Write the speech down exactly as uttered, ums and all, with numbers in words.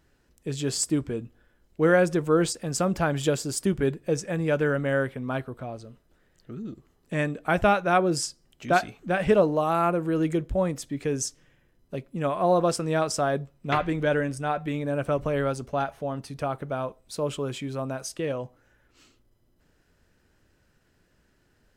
is just stupid. We're as diverse and sometimes just as stupid as any other American microcosm. Ooh. And I thought that was juicy. That, that hit a lot of really good points because, like, you know, all of us on the outside, not being veterans, not being an N F L player who has a platform to talk about social issues on that scale,